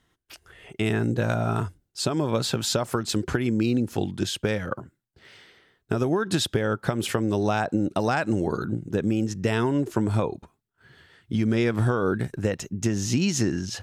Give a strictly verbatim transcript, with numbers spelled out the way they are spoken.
And uh, some of us have suffered some pretty meaningful despair. Now, the word despair comes from the Latin, a Latin word that means down from hope. You may have heard that diseases